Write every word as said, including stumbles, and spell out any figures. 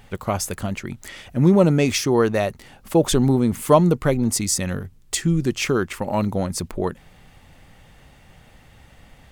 across the country. And we want to make sure that folks are moving from the pregnancy center to the church for ongoing support.